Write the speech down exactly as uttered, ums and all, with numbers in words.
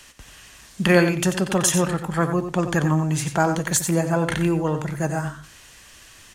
Realitza tot el seu recorregut pel terme municipal de Castellar del Riu al Berguedà.